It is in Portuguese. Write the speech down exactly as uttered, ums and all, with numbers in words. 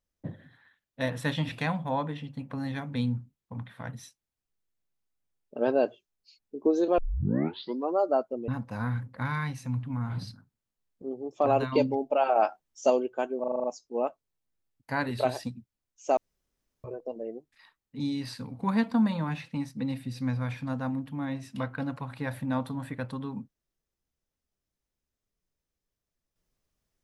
É, se a gente quer um hobby, a gente tem que planejar bem como que faz. É verdade. Inclusive, vamos nadar também. Nadar, ah, isso é muito massa. Uhum, falaram Nadar, é que é um- bom para saúde cardiovascular cara, e isso para sim. saúde também, né? Isso. O correr também, eu acho que tem esse benefício, mas eu acho nadar muito mais bacana porque afinal tu não fica todo